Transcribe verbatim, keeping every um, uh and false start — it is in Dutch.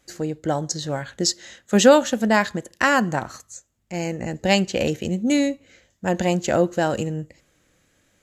voor je planten zorgen. Dus verzorg ze vandaag met aandacht. En het brengt je even in het nu, maar het brengt je ook wel in een